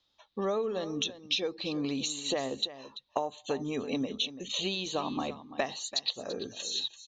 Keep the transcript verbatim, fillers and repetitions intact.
Roland jokingly said of the new image, "These are my best clothes."